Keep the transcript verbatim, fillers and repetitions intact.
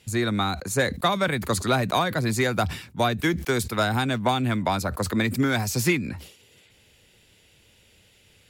silmää. Se kaverit, koska lähit aikaisin sieltä, vai tyttöystävä ja hänen vanhempansa, koska menit myöhässä sinne?